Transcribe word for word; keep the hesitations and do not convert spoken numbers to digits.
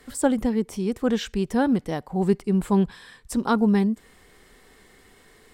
Solidarität wurde später mit der Covid-Impfung zum Argument